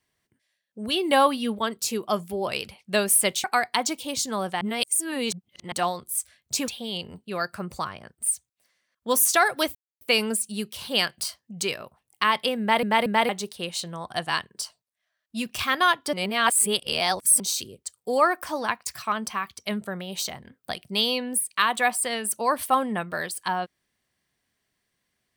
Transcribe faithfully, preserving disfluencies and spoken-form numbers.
We know you want to avoid those situations. Our educational events adults to attain your compliance. We'll start with things you can't do at a med- med- med- educational event. You cannot deny a sheet or collect contact information like names, addresses, or phone numbers of